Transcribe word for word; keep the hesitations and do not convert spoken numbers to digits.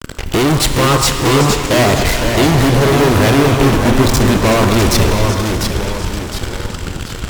H পাঁচ N এক এই ধরনের ভ্যারিয়েন্টের উপস্থিতি পাওয়া গিয়েছে।